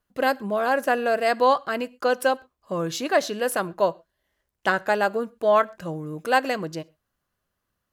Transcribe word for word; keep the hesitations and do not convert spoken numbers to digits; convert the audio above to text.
उपरांत मळार जाल्लो रेबो आनी कचप हळशीक आशिल्लो सामको, ताका लागून पोट धवळूंक लागलें म्हजें.